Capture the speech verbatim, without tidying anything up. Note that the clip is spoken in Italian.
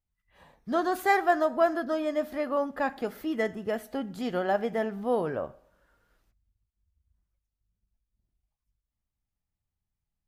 Non osservano quando non gliene frego un cacchio, fidati che a sto giro la vede al volo.